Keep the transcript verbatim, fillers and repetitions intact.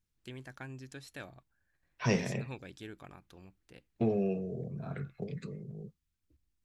てみた感じとしては、はいはい。その方がいけるかなと思って。おー、なるほど。